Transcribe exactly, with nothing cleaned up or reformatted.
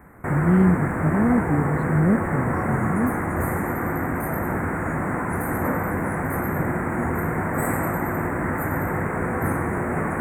name of Faradi was Murtala.